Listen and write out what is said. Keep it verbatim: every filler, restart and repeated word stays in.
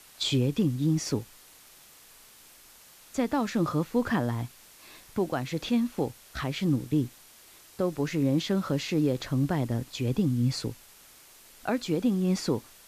决定因素。在稻盛和夫看来，不管是天赋还是努力，都不是人生和事业成败的决定因素，而决定因素